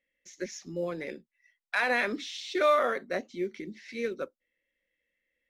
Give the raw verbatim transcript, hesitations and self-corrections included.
this morning, and I'm sure that you can feel the